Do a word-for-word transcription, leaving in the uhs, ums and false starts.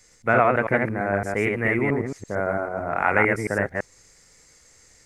بلعه ده كان سيدنا يونس آه، عليه السلام.